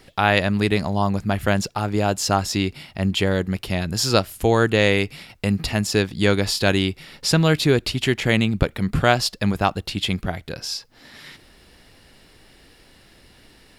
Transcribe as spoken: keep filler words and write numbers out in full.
I am leading along with my friends Aviad Sassi and Jared McCann. This is a four-day intensive yoga study, similar to a teacher training, but compressed and without the teaching practice.